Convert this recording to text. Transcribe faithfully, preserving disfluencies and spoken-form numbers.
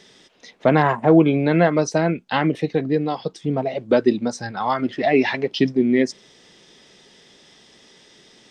فانا هحاول ان انا مثلا اعمل فكره جديده ان انا احط فيه ملاعب بدل مثلا، او اعمل فيه اي حاجه تشد الناس.